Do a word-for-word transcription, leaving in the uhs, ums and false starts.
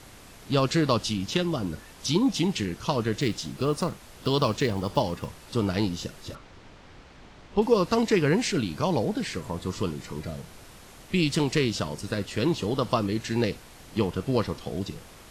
要知道几千万呢，仅仅只靠着这几个字儿得到这样的报酬就难以想象。不过当这个人是李高楼的时候就顺理成章了，毕竟这小子在全球的范围之内有着多少仇家，